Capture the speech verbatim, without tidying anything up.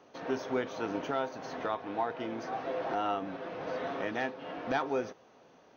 This switch doesn't trust, it's dropping markings, um, and that that was